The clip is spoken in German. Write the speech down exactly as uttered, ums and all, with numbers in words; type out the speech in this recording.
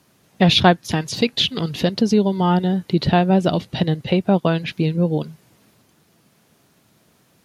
Er schreibt Science-Fiction- und Fantasy-Romane, die teilweise auf Pen-and-Paper-Rollenspielen beruhen.